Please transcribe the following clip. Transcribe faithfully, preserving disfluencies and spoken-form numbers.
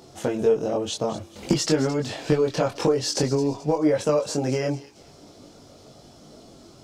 find out that I was starting. Easter Road, really tough place to go. What were your thoughts in the game?